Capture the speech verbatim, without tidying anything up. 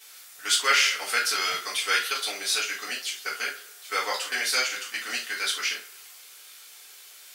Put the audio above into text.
Le squash, en fait, euh, quand tu vas écrire ton message de commit juste après, tu vas avoir tous les messages de tous les commits que tu as squashés.